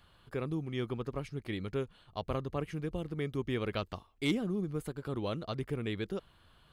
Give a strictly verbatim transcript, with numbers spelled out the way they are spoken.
කරඬු මුනියෝග මත ප්‍රශ්න කිරීමට අපරාධ පරීක්ෂණ දෙපාර්තමේන්තුව පියවර ගත්තා. ඒ අනුව මෙම සැකකරුවන් අධිකරණයේ වෙත